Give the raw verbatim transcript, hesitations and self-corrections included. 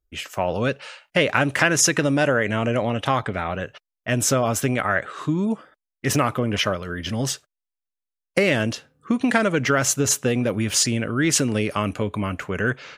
you should follow it. Hey, I'm kind of sick of the meta right now and I don't want to talk about it. And so I was thinking, all right, who is not going to Charlotte Regionals? And who can kind of address this thing that we've seen recently on Pokemon Twitter,